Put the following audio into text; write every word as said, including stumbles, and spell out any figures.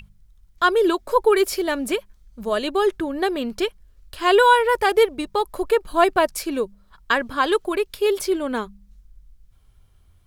আমি লক্ষ্য করেছিলাম যে ভলিবল টুর্নামেন্টে খেলোয়াড়রা তাদের বিপক্ষকে ভয় পাচ্ছিল আর ভালো করে খেলছিল না।